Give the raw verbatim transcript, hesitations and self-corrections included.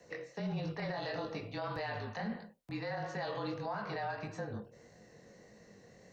zein irteera lerrotik joan behar duten, bideratze algoritmoak erabakitzen du.